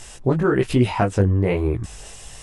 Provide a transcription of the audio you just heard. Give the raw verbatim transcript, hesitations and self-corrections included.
Wonder if he has a name.